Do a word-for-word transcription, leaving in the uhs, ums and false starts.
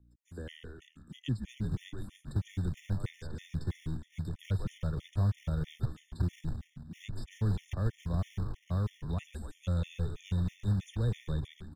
there is a great to the type that is to the type that was talked about it to for the art of our life uh in in this way like